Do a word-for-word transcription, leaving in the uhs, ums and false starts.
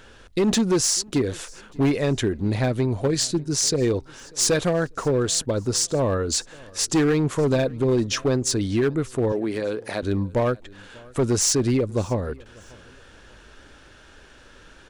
Into the skiff we entered, and having hoisted the sail, set our course by the stars, steering for that village whence a year before we had, had embarked for the city of the heart.